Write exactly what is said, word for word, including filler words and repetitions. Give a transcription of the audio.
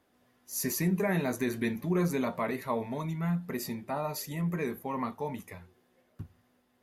Se centra en las desventuras de la pareja homónima, presentada siempre de forma cómica.